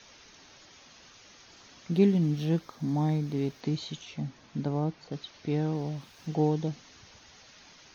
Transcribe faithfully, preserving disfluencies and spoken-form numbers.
геленджик май две тысячи двадцать первого года